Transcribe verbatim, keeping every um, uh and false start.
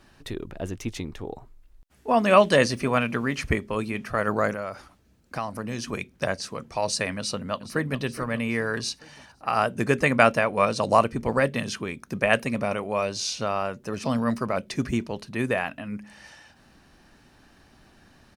YouTube as a teaching tool? Well, in the old days, if you wanted to reach people, you'd try to write a column for Newsweek. That's what Paul Samuelson and Milton Friedman did for many years. Uh, the good thing about that was a lot of people read Newsweek. The bad thing about it was uh, there was only room for about two people to do that. And